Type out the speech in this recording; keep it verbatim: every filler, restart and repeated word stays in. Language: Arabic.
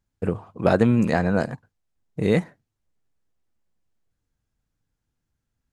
حلو. وبعدين يعني انا ايه.